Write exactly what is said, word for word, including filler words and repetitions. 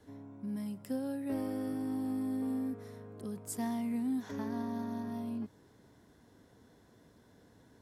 每个人躲在人海。